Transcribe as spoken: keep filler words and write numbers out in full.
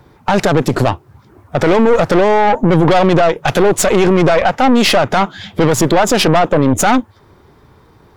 אל תאבד תקווה. אתה לא, אתה לא מבוגר מדי, אתה לא צעיר מדי, אתה מי שאתה, ובסיטואציה שבה אתה נמצא,